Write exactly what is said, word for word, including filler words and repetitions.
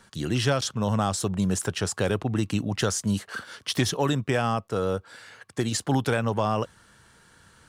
lyžař, mnohonásobný mistr České republiky, účastník čtyř olympiád, který spolu trénoval